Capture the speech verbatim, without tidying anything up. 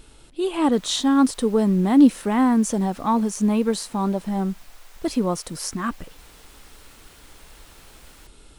He had a chance to win many friends and have all his neighbors fond of him, but he was too snappy.